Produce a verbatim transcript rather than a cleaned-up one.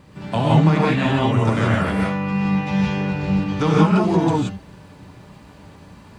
Almighty North America. Though the world's